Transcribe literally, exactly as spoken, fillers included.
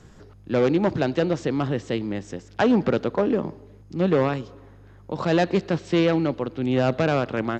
Lo venimos planteando hace más de seis meses. ¿Hay un protocolo? No lo hay. Ojalá que esta sea una oportunidad para remar.